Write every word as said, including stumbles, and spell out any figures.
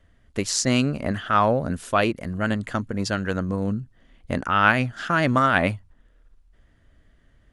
They sing and howl and fight and run in companies under the moon. And I, hi my,